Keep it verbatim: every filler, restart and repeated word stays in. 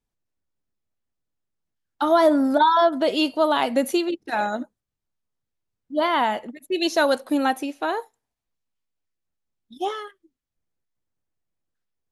Oh, I love the Equalize, the T V show. Yeah, the T V show with Queen Latifah. Yeah.